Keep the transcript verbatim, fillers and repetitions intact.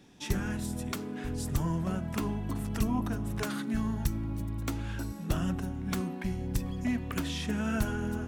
Счастье снова друг в друга вдохнем. Надо любить и прощать.